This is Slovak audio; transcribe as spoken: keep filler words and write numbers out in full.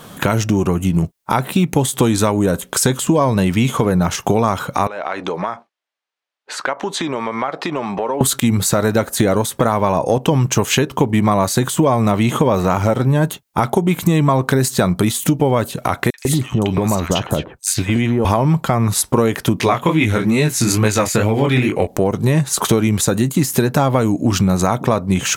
každú rodinu. Aký postoj zaujať k sexuálnej výchove na školách, ale aj doma? S kapucínom Martinom Borovským sa redakcia rozprávala o tom, čo všetko by mala sexuálna výchova zahŕňať, ako by k nej mal kresťan pristupovať a keď s ňou doma začať. S Liviou Halmkan z projektu Tlakový hrniec sme zase hovorili o porne, s ktorým sa deti stretávajú už na základných školách.